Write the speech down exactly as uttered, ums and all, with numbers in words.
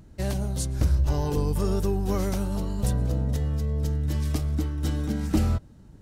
all over the world.